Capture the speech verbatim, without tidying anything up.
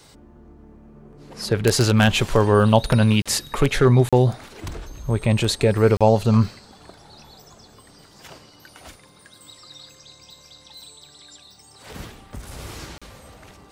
So if this is a matchup where we're not gonna need creature removal, we can just get rid of all of them.